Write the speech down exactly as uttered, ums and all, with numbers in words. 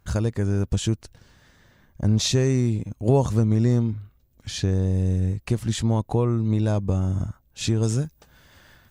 לחלק את זה, זה פשוט אנשי רוח ומילים, שכיף לשמוע כל מילה בשיר הזה.